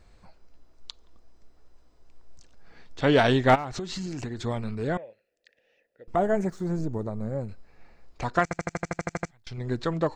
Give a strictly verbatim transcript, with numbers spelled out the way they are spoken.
저희 아이가 소시지를 되게 좋아하는데요. 그 빨간색 소시지보다는 닭가슴살 주는 게 좀 더